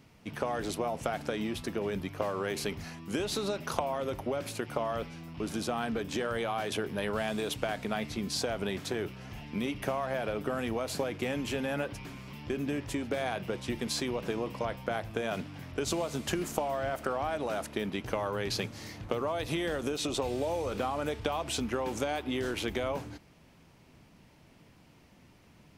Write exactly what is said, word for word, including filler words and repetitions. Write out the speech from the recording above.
Cars as well. In fact, I used to go IndyCar racing. This is a car, the Webster car, was designed by Jerry Eisert, and they ran this back in nineteen seventy-two. Neat car, had a Gurney Westlake engine in it. Didn't do too bad, but you can see what they looked like back then. This wasn't too far after I left IndyCar racing. But right here, this is a Lola. Dominic Dobson drove that years ago.